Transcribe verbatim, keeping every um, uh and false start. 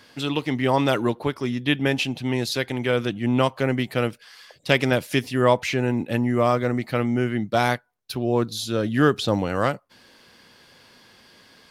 So looking beyond that real quickly, you did mention to me a second ago that you're not going to be kind of taking that fifth year option and, and you are going to be kind of moving back towards uh, Europe somewhere, right?